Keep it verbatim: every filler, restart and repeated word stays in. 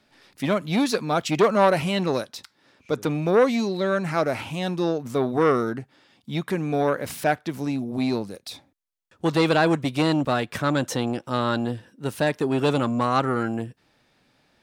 If you don't use it much, you don't know how to handle it. But the more you learn how to handle the word, you can more effectively wield it. Well, David, I would begin by commenting on the fact that we live in a modern